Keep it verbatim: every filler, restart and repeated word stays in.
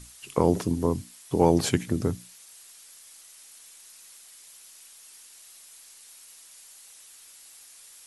altından doğal şekilde.